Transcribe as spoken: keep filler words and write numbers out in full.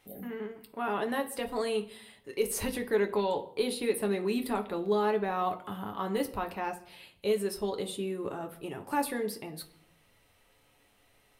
Yeah. Mm, wow, and that's definitely, it's such a critical issue. It's something we've talked a lot about uh, on this podcast, is this whole issue of, you know, classrooms and